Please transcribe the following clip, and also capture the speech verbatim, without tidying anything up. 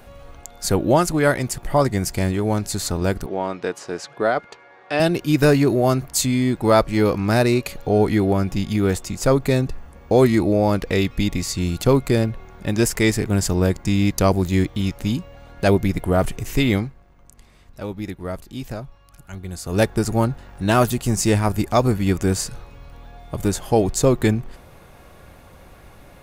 So once we are into Polygon Scan, you want to select one that says grabbed, and either you want to grab your Matic, or you want the U S D token, or you want a B T C token. In this case, you're going to select the W E T H. That would be the grabbed Ethereum. That would be the grabbed Ether. I'm going to select this one. Now, as you can see, I have the overview of this of this whole token.